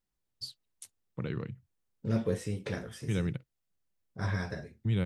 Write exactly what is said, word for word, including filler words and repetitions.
Por ahí voy. No, pues sí, claro, sí, Mira, sí. mira, Ajá, dale. mira.